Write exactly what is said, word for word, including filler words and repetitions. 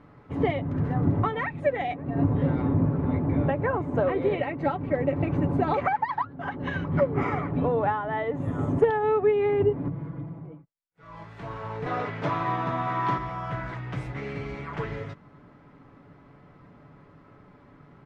It on accident. Yeah, oh my God. That girl's so I weird. did. I dropped her and it fixed itself. Oh wow, that is yeah. so weird.